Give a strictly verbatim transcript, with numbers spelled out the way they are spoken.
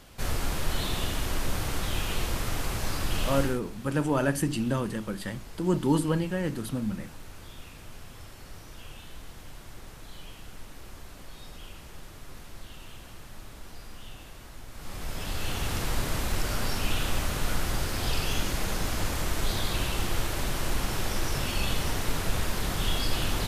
और मतलब वो अलग से जिंदा हो जाए परछाई, तो वो दोस्त बनेगा या दुश्मन बनेगा?